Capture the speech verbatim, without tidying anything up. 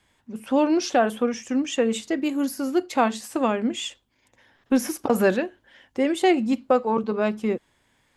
Sormuşlar, soruşturmuşlar işte bir hırsızlık çarşısı varmış. Hırsız pazarı. Demişler ki git bak orada belki